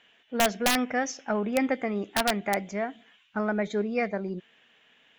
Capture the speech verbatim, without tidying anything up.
Les blanques haurien de tenir avantatge en la majoria de línies.